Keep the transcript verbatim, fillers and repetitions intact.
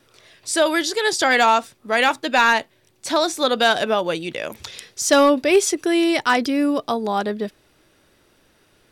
So we're just going to start off, right off the bat. Tell us a little bit about what you do. So basically, I do a lot of different